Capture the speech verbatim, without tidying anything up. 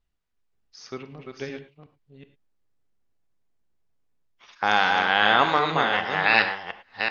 Sır mı değil mi? Ha ama ama.